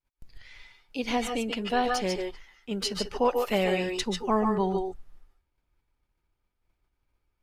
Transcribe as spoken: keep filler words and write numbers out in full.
It has been converted into the port ferry to Warrnambool.